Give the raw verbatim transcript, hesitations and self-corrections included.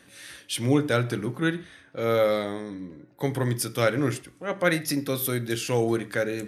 și multe alte lucruri uh, compromițătoare, nu știu, apariți în tot soiul de show-uri care